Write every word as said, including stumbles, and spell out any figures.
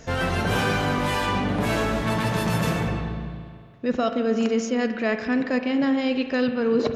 वफाकी वज़ीर सेहत ग्रेग खान का कहना है कि कल बरूज़